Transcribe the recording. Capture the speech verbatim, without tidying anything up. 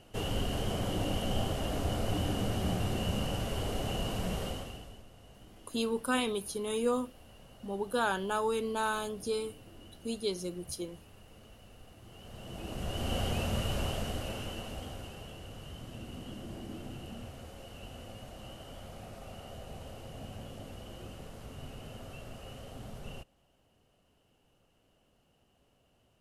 kwibuka imikino yo mu bwana we nanjye twigeze gukina